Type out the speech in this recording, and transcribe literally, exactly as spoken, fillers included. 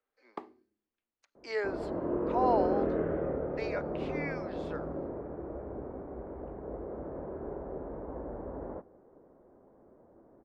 is called the accuser.